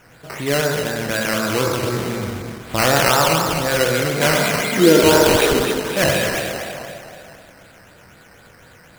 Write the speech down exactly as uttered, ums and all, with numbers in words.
Hier in deiner wohlverdienten Feierabend, mehr oder weniger. Ja,